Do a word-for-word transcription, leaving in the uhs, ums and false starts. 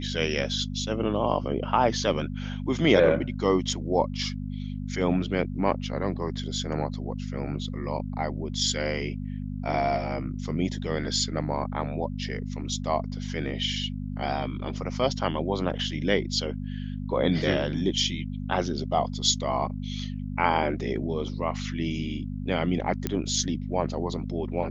You say yes, seven and a half, a high seven. With me, yeah. I don't really go to watch films much. I don't go to the cinema to watch films a lot. I would say um, for me to go in the cinema and watch it from start to finish, um, and for the first time, I wasn't actually late. So got in there literally as it's about to start, and it was roughly, no, I mean, I didn't sleep once. I wasn't bored once.